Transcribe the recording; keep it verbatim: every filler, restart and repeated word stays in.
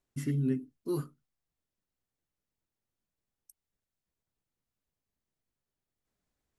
Decirle, uh,